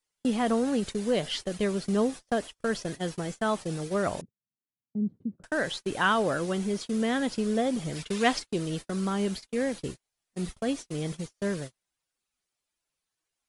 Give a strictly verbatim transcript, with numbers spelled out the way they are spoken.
He had only to wish that there was no such person as myself in the world, and to curse the hour when his humanity led him to rescue me from my obscurity and place me in his service.